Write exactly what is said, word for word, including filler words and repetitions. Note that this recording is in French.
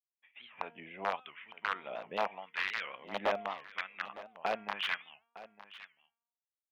fils du joueur de football néerlandais Willem van Hanegem.